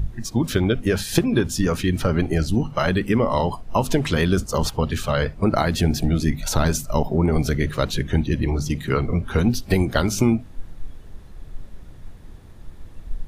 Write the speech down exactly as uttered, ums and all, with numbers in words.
gut findet. Ihr findet sie auf jeden Fall, wenn ihr sucht, beide immer auch auf den Playlists auf Spotify und iTunes Music. Das heißt, auch ohne unser Gequatsche könnt ihr die Musik hören und könnt den ganzen